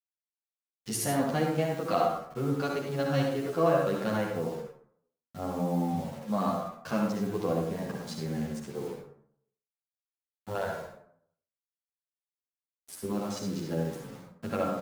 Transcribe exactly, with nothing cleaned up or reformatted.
実際の体験とか文化的な背景とかはやっぱ行かないと、あのー、まあ感じることはできないかもしれないですけど、はい、素晴らしい時代ですね。だから